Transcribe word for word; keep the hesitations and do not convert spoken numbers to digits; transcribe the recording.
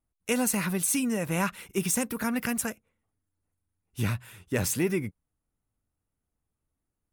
Ellers er jeg velsignet at være. Ikke sandt, du gamle grantræ? Ja, jeg er slet ikke